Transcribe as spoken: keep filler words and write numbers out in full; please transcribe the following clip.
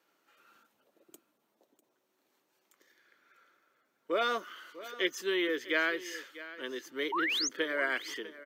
Well, it's New Year's, guys, and it's maintenance repair action.